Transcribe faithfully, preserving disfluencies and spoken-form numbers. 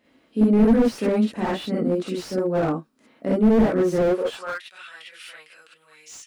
He knew her strange, passionate nature so well, and knew that reserve which lurked behind her frank, open ways.